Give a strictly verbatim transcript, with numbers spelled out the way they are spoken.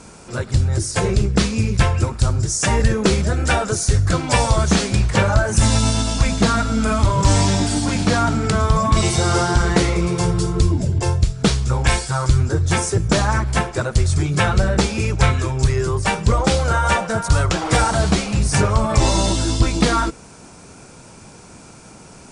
Like an S A B, no time to sit and wait under the sycamore tree, cause we got no, we got no time. No time to just sit back, gotta face reality. When the wheels roll out, that's where it gotta be. So